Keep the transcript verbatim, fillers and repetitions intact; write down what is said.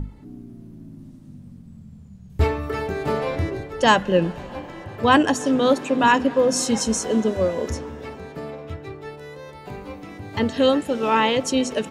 Dublin, one of the most remarkable cities in the world, and home for varieties of